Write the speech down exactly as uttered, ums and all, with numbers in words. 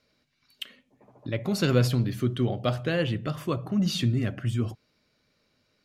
La conservation des photos en partage est parfois conditionnée à plusieurs conditions.